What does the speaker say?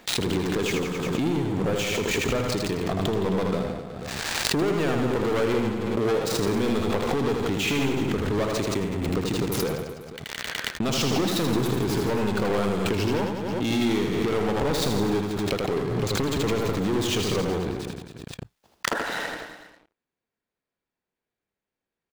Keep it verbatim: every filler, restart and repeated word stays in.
Сергей Ткачев и врач общей практики Антон Лобода. Сегодня мы поговорим о современных подходах к лечению и профилактике гепатита С. Нашим гостем выступит Светлана Николаевна Кижло, и первым вопросом будет такой. Расскажите, пожалуйста, где вы сейчас работаете?